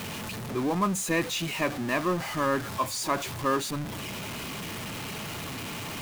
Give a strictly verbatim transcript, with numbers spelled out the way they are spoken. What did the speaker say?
The woman said she had never heard of such a person